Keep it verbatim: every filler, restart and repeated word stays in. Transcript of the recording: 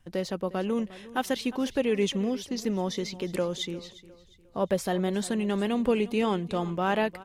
αποκαλούν αυταρχικούς περιορισμούς στις δημόσιες συγκεντρώσεις. Ο απεσταλμένος των Ηνωμένων Πολιτειών, Τόμ Μπάρακ,